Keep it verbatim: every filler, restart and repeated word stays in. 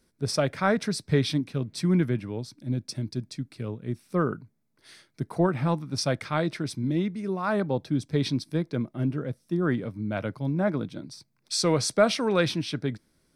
The psychiatrist patient killed two individuals and attempted to kill a third. The court held that the psychiatrist may be liable to his patient's victim under a theory of medical negligence. So a special relationship exists